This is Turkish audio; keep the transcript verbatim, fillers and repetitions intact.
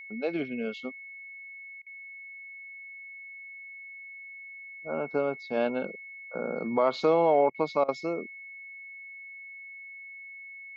Ne düşünüyorsun? Evet, evet, yani e, Barcelona orta sahası